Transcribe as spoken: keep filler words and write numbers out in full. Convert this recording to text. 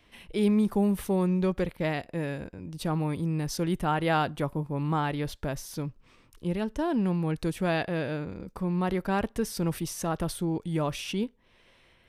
E mi confondo perché, eh, diciamo, in solitaria gioco con Mario spesso. In realtà non molto, cioè eh, con Mario Kart sono fissata su Yoshi